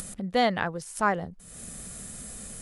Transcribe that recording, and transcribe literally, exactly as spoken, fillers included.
And then I was silent.